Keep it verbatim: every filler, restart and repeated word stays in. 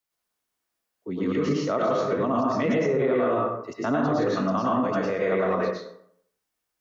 Kui juristi arvus oli vanasti meeste erialal, siis tänapäeval on saanud naiste erialadeks.